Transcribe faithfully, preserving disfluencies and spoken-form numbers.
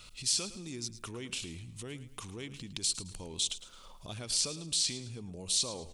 He certainly is greatly, very greatly discomposed. I have seldom seen him more so.